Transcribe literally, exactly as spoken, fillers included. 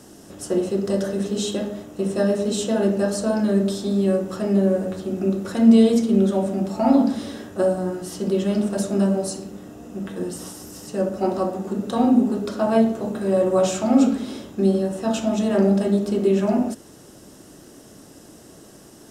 Ça les fait peut-être réfléchir et faire réfléchir les personnes qui prennent, qui prennent des risques et nous en font prendre. Euh, c'est déjà une façon d'avancer. Donc euh, ça prendra beaucoup de temps, beaucoup de travail pour que la loi change, mais faire changer la mentalité des gens,